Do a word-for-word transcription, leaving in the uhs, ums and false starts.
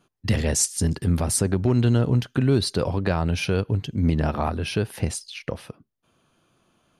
Der Rest sind im Wasser gebundene und gelöste organische und mineralische Feststoffe.